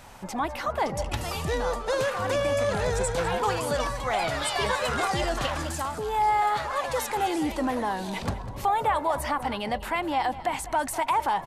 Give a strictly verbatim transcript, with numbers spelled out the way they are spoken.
into my cupboard. Annoying little friends. You don't get it off. Yeah, I'm just gonna leave them alone. Find out what's happening in the premiere of Best Bugs Forever